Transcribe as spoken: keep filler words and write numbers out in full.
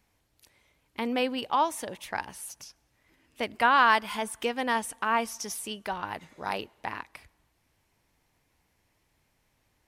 And may we also trust that God has given us eyes to see God right back.